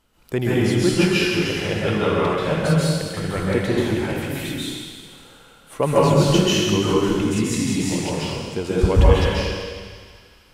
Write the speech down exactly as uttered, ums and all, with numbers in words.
Then you will switch to the handle text and connect it to HiFi-Fuse. From the switch, you go to the D C D C module. There's a potential.